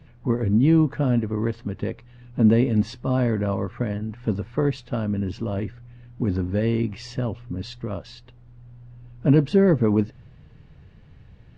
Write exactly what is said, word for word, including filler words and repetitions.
were a new kind of arithmetic, and they inspired our friend, for the first time in his life, with a vague self mistrust. An observer with